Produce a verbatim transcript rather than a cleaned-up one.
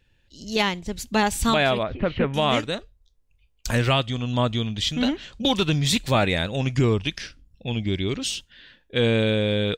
Yani tabii bayağı soundtrack bayağı var. Tabii tabii vardı. Yani radyonun madyonun dışında. Hı-hı. Burada da müzik var yani. Onu gördük. Onu görüyoruz. Ee,